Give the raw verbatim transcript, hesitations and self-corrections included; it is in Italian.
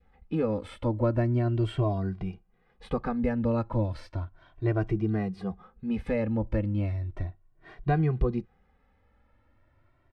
Io sto guadagnando soldi, sto cambiando la costa, levati di mezzo, mi fermo per niente. Dammi un po' di...